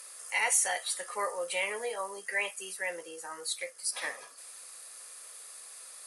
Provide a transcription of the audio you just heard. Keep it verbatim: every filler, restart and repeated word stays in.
As such, the court will generally only grant these remedies on the strictest terms.